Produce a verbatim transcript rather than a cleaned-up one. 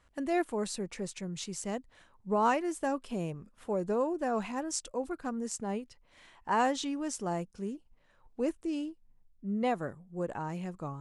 And therefore, Sir Tristram, she said, ride as thou came, for though thou hadst overcome this knight, as ye was likely, with thee never would I have gone.